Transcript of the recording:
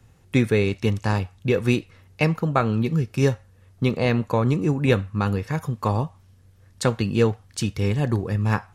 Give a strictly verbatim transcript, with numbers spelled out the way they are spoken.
Tuy về tiền tài, địa vị, em không bằng những người kia, nhưng em có những ưu điểm mà người khác không có. Trong tình yêu, chỉ thế là đủ em ạ.